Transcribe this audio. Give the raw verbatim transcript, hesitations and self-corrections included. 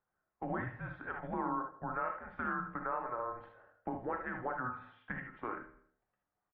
Oasis and Blur were not considered phenomenons, but one-hit wonders stateside.